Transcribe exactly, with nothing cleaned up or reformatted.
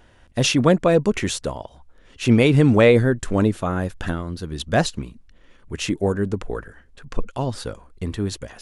As she went by a butcher's stall, she made him weigh her twenty-five pounds of his best meat, which she ordered the porter to put also into his basket.